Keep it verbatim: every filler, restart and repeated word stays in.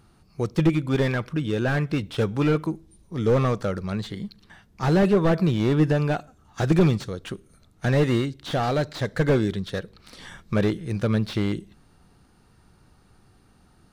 ఒత్తిడికి గురైనప్పుడు ఎలాంటి జబ్బులకు లోనవుతాడు మనిషి, అలాగే వాటిని ఏ విధంగా అధిగమించవచ్చు అనేది చాలా చక్కగా వివరించారు. మరి ఇంత మంచి